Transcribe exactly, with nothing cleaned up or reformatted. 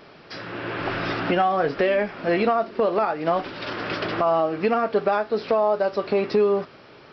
You know, it's there. You don't have to put a lot, you know. Uh, if you don't have tobacco straw, that's okay too.